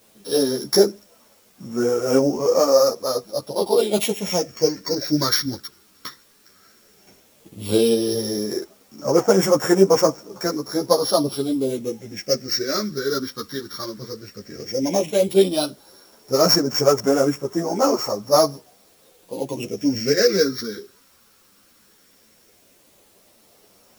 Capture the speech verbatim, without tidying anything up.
כן, והתורה קורא לי רק סוף אחד, כל חומש שמות. והרבה פעמים שמתחילים פרשת, כן, מתחילים פרשה, מתחילים במשפט מסוים, ואלה המשפטים, התחלנו פרשת משפטים. זה ממש באמצע עניין. ורש"י בתחילת באלה המשפטים אומר לך, ו' כל מקום שכתוב ואלה זה